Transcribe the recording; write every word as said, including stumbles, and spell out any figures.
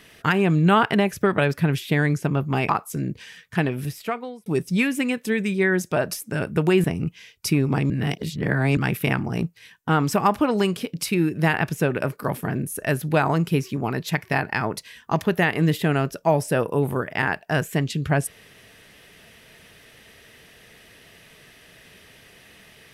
I am not an expert, but I was kind of sharing some of my thoughts and kind of struggles with using it through the years, but the, the ways to my and my family. Um, so I'll put a link to that episode of Girlfriends as well, in case you want to check that out. I'll put that in the show notes also over at Ascension Press.